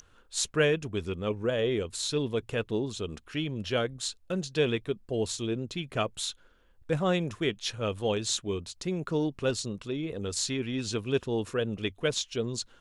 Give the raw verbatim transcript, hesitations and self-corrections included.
spread with an array of silver kettles and cream jugs and delicate porcelain teacups, behind which her voice would tinkle pleasantly in a series of little friendly questions